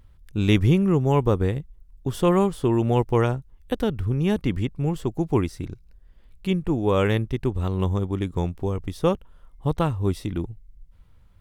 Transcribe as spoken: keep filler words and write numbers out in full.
Living ৰুমৰ বাবে ওচৰৰ শ্ব'ৰুমৰ পৰা এটা ধুনীয়া টিভিত মোৰ চকু পৰিছিল, কিন্তু ৱাৰেণ্টিটো ভাল নহয় বুলি গম পোৱাৰ পিছত হতাশ হৈছিলোঁ।